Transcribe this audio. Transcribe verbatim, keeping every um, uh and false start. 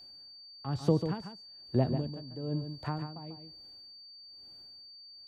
อาโซทัสและเมื่อท่านเดินทางไป